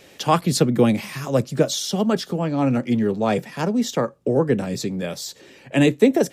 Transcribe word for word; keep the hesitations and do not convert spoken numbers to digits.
talking to somebody going, how, like, you've got so much going on in, our, in your life. How do we start organizing this? And I think that's,